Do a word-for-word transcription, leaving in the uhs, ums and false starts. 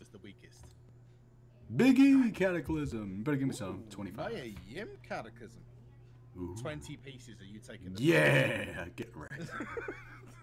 is the weakest. Biggie Cataclysm. You better give me some. twenty-five. Maya Yim Cataclysm. Ooh. twenty pieces. Are you taking them? Yeah, get right.